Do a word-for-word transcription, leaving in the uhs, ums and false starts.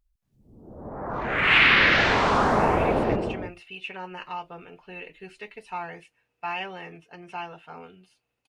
Various instruments featured on the album include acoustic guitars, violins, and xylophones.